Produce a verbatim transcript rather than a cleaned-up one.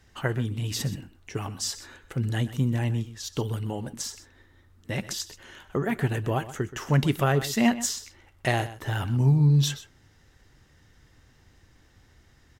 Harvey Nason drums from nineteen ninety Stolen Moments. Next, a record I bought for twenty-five cents at uh, Moon's